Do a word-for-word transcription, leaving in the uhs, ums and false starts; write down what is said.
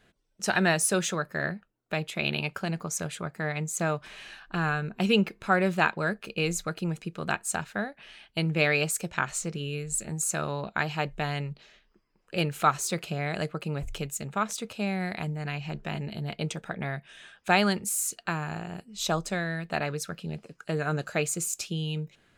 so I'm a social worker by training, a clinical social worker. And so um, I think part of that work is working with people that suffer in various capacities. And so I had been in foster care, like working with kids in foster care. And then I had been in an interpartner violence uh, shelter that I was working with on the crisis team.